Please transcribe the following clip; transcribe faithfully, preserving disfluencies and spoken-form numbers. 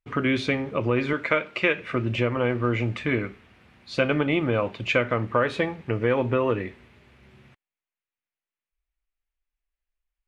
producing a laser cut kit for the Gemini version two. Send them an email to check on pricing and availability.